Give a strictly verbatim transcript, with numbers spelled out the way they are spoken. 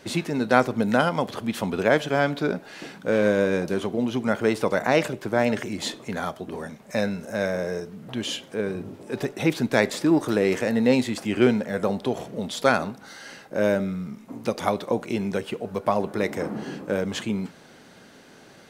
Je ziet inderdaad dat met name op het gebied van bedrijfsruimte, uh, er is ook onderzoek naar geweest dat er eigenlijk te weinig is in Apeldoorn. En uh, dus uh, het heeft een tijd stilgelegen en ineens is die run er dan toch ontstaan. Um, dat houdt ook in dat je op bepaalde plekken uh, misschien